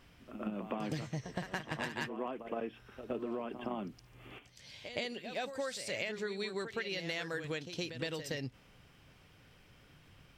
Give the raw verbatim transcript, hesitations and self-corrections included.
uh, biographical. I was in the right place at the right time. And, of course, Andrew, we were pretty enamored when Kate Middleton